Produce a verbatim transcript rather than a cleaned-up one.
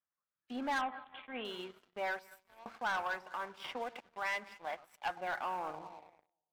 Female trees bear small flowers on short branchlets of their own.